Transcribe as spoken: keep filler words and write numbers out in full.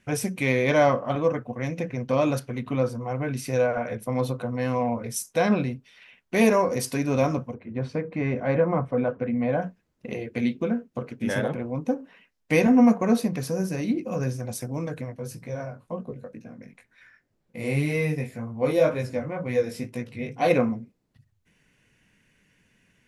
Parece que era algo recurrente que en todas las películas de Marvel hiciera el famoso cameo Stanley, pero estoy dudando porque yo sé que Iron Man fue la primera eh, película, porque te hice la Claro. pregunta, pero no me acuerdo si empezó desde ahí o desde la segunda, que me parece que era Hulk o el Capitán América. Eh, deja, voy a arriesgarme, voy a decirte que Iron Man.